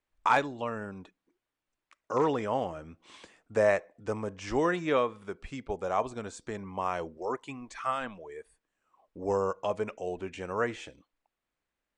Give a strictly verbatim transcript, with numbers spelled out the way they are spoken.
I learned early on that the majority of the people that I was going to spend my working time with were of an older generation.